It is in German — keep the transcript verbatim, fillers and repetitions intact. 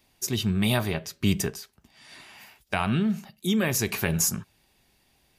Mehrwert bietet. Dann E-Mail-Sequenzen.